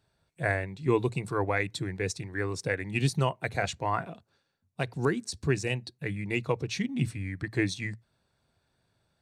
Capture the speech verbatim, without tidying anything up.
and you're looking for a way to invest in real estate and you're just not a cash buyer, like REITs present a unique opportunity for you because you